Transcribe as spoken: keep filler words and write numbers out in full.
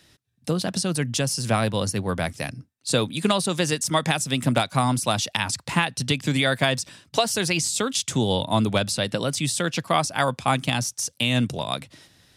those episodes are just as valuable as they were back then. So you can also visit smartpassiveincome.com slash askpat to dig through the archives. Plus, there's a search tool on the website that lets you search across our podcasts and blog.